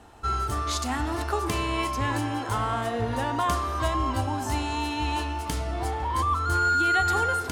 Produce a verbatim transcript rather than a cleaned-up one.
Sterne und Kometen, alle machen